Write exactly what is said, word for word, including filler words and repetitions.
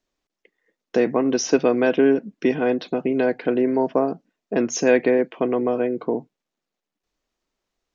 They won the silver medal behind Marina Klimova and Sergei Ponomarenko.